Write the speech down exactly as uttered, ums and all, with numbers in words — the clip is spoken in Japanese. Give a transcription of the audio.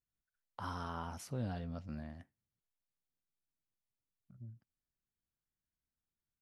ああ、そういうのありますね。うん